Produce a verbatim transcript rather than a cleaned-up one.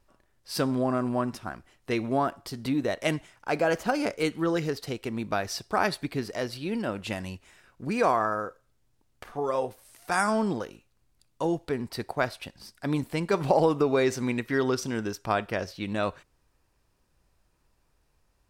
some one-on-one time. They want to do that. And I got to tell you, it really has taken me by surprise because, as you know, Jenny, we are profoundly open to questions. I mean, think of all of the ways. I mean, if you're a listener to this podcast, you know,